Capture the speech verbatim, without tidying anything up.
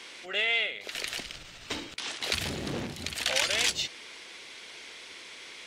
पुढे ऑरेंज